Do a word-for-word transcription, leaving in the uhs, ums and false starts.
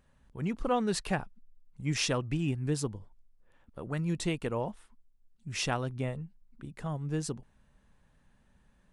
When you put on this cap, you shall be invisible, but when you take it off, you shall again become visible.